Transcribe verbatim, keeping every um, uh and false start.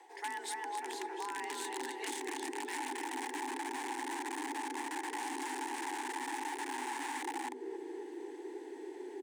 transport of supplies in the district.